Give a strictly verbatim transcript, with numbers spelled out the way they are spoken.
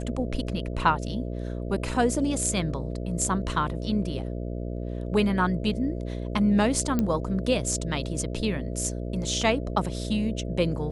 comfortable picnic party were cosily assembled in some part of India, when an unbidden and most unwelcome guest made his appearance in the shape of a huge Bengal